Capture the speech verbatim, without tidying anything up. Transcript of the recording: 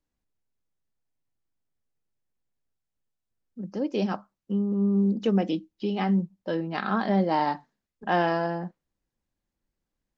Hồi trước chị học um, chung mà chị chuyên Anh từ nhỏ nên là ờ,